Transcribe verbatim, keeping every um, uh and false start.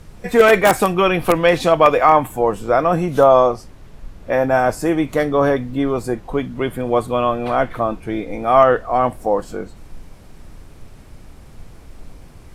Joey got some good information about the armed forces. I know he does. And uh, see if he can go ahead and give us a quick briefing what's going on in our country, in our armed forces.